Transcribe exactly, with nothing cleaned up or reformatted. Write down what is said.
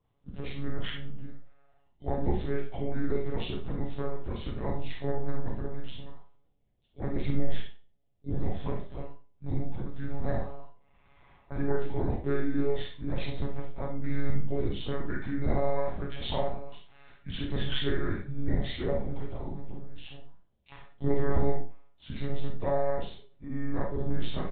desde cuando fresco y letras espeluznantes se transforma en madre misma. Cuando hacemos una oferta, no nunca me pido nada. Al igual que con los pedidos, las ofertas también pueden ser declinadas, rechazadas, y si esto sucede, no se ha concretado una promesa. Por otro lado, si son aceptadas, la promesa